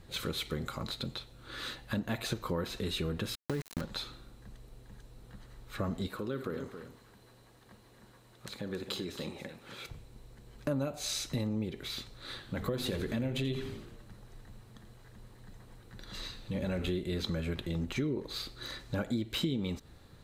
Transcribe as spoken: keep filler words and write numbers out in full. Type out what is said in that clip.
It's for a spring constant. And x, of course, is your displacement from equilibrium. That's going to be the key thing here. And that's in meters. And of course, you have your energy. Your energy is measured in joules. Now, E P means